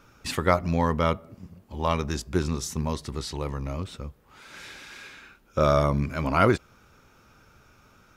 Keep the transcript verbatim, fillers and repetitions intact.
He's forgotten more about a lot of this business than most of us will ever know. So, um, and when I was